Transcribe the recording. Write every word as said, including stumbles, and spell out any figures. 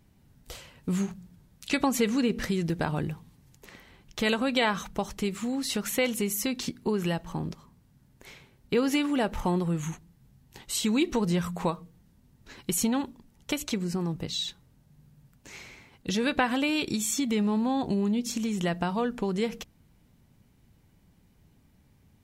Vous, que pensez-vous des prises de parole ? Quel regard portez-vous sur celles et ceux qui osent la prendre ? Et osez-vous la prendre, vous ? Si oui, pour dire quoi ? Et sinon, qu'est-ce qui vous en empêche ? Je veux parler ici des moments où on utilise la parole pour dire